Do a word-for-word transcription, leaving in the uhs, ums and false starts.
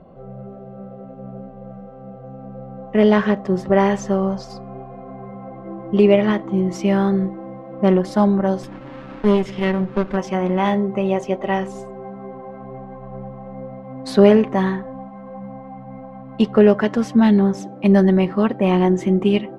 Relaja tus brazos, libera la tensión de los hombros. Puedes girar un poco hacia adelante y hacia atrás. Suelta y coloca tus manos en donde mejor te hagan sentir.